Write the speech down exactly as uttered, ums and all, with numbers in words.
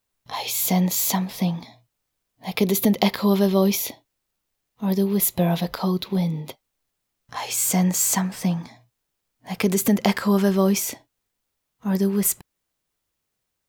I sense something, like a distant echo of a voice, or the whisper of a cold wind. I sense something, like a distant echo of a voice, or the whisper